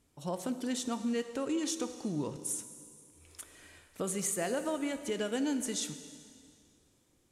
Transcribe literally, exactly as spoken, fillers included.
Hoffentlich noch nicht, da ist doch kurz. Für sich selber wird jeder sich